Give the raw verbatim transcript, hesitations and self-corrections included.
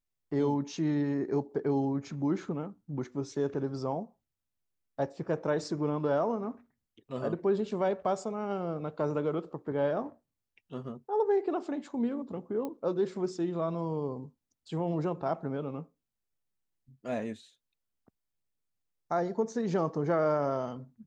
Eu te, eu, eu te busco, né? Busco você e a televisão. Aí tu fica atrás segurando ela, né? Aí Aham, depois a gente vai e passa na, na casa da garota pra pegar ela. aham. Ela vem aqui na frente comigo, tranquilo. Eu deixo vocês lá no. Vocês vão jantar primeiro, né? É isso. Aí enquanto vocês jantam, já.